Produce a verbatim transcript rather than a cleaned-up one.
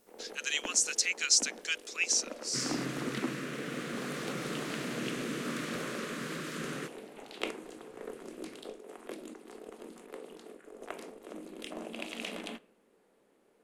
and that he wants to take us to good places.